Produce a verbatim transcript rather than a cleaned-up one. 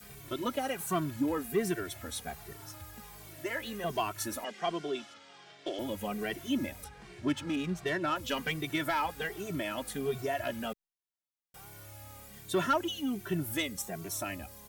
But look at it from your visitors' perspectives. Their email boxes are probably full of unread emails, which means they're not jumping to give out their email to yet another. So how do you convince them to sign up?